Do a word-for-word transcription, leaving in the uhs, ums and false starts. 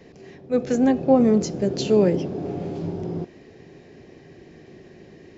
мы познакомим тебя джой